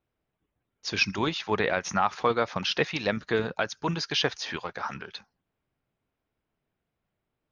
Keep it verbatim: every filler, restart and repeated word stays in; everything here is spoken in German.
Zwischendurch wurde er als Nachfolger von Steffi Lemke als Bundesgeschäftsführer gehandelt.